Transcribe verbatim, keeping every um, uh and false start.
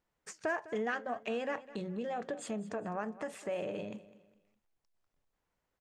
Sta- L'anno era il milleottocentonovantasei.